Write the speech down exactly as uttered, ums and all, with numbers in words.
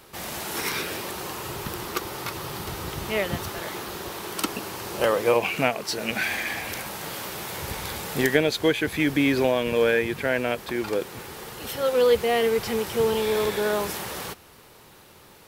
Here, that's better. There we go. Now it's in. You're gonna squish a few bees along the way. You try not to, but... I feel really bad every time you kill one of your little girls.